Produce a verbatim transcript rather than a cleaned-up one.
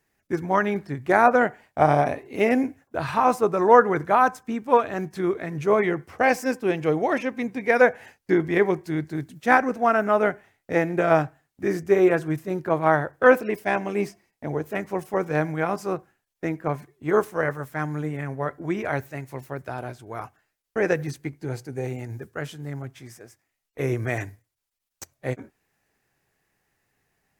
this morning to gather uh, in the house of the Lord with God's people and to enjoy your presence, to enjoy worshiping together, to be able to, to, to chat with one another. And uh, this day, as we think of our earthly families and we're thankful for them, we also think of your forever family, and we're, we are thankful for that as well. Pray that you speak to us today in the precious name of Jesus. Amen. Amen.